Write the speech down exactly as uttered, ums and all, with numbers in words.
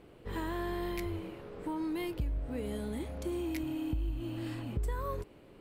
I will make it real indeed. Don't